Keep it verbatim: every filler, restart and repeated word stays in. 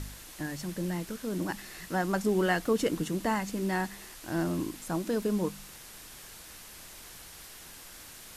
uh, trong tương lai tốt hơn, đúng không ạ? Và mặc dù là câu chuyện của chúng ta trên uh, uh, sóng vê o vê một